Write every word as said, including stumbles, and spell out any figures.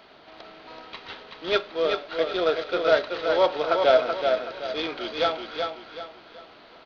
Мне бы хотелось сказать слова благодарности своим друзьям,